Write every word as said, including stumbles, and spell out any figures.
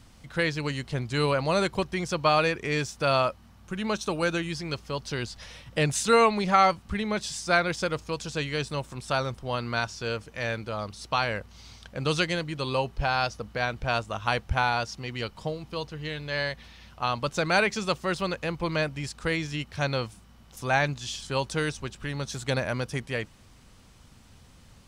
crazy what you can do. And one of the cool things about it is the pretty much the way they're using the filters. In Serum, we have pretty much a standard set of filters that you guys know from Sylenth one, Massive, and um, Spire. And those are going to be the low pass, the band pass, the high pass, maybe a comb filter here and there. Um, but Cymatics is the first one to implement these crazy kind of flange filters, which pretty much is going to imitate the